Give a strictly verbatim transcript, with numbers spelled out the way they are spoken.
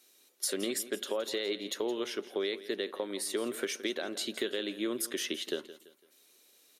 Zunächst betreute er editorische Projekte der Kommission für spätantike Religionsgeschichte.